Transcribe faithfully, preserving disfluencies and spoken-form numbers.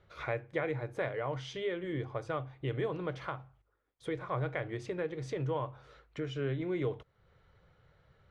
还压力还在，然后失业率好像也没有那么差，所以他好像感觉现在这个现状就是因为有